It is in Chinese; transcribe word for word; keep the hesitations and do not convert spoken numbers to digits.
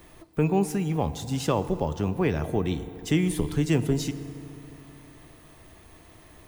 本公司以往之绩效不保证未来获利，且与所推荐分析。